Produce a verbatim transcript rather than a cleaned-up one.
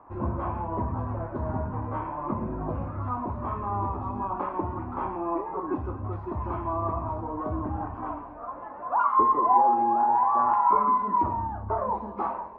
It's a really nice stop.